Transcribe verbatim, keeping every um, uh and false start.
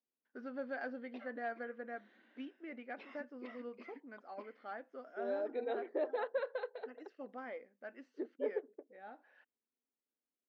Also, we we also wirklich, wenn der wenn wenn der Beat mir die ganze Zeit so so so so Zucken ins Auge treibt, so, Ja, äh, genau. dann ist vorbei. Dann ist zu viel, ja?